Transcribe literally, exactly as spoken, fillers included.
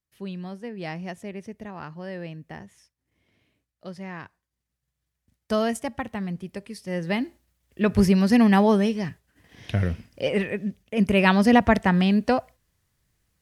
fuimos de viaje a hacer ese trabajo de ventas. O sea, todo este apartamentito que ustedes ven, lo pusimos en una bodega. Claro. Eh, entregamos el apartamento